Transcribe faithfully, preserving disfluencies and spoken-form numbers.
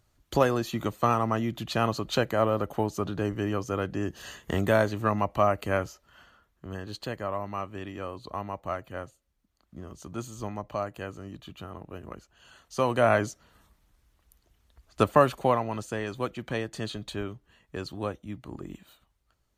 playlist you can find on my YouTube channel. So check out other quotes of the day videos that I did. And guys, if you're on my podcast, man, just check out all my videos on my podcast. You know, so this is on my podcast and YouTube channel. But anyways, so guys, the first quote I want to say is, what you pay attention to is what you believe.